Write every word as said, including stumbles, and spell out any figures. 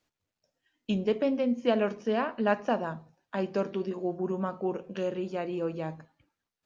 Independentzia lortzea latza da, aitortu digu burumakur gerrillari ohiak.